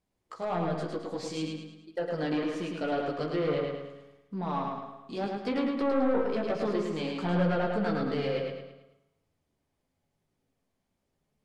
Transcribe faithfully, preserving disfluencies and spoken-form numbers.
か、まあ、ちょっと腰痛くなりやすいからとかで、まあ、やってると、やっぱそうですね、体が楽なので、